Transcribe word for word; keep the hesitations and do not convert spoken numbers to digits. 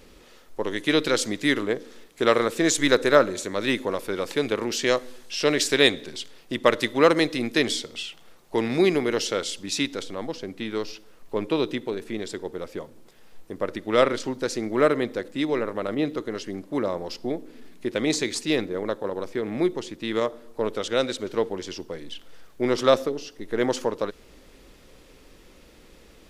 Por lo que quiero transmitirle que las relaciones bilaterales de Madrid con la Federación de Rusia son excelentes y particularmente intensas, con muy numerosas visitas en ambos sentidos, con todo tipo de fines de cooperación. En particular, resulta singularmente activo el hermanamiento que nos vincula a Moscú, que también se extiende a una colaboración muy positiva con otras grandes metrópolis de su país. Unos lazos que queremos fortalecer.